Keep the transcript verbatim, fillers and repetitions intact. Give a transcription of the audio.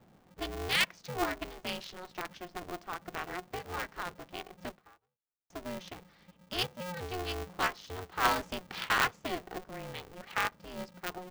The next two organizational structures that we'll talk about are a bit more complicated. So solution. If you are doing question of policy passive agreement, you have to use probably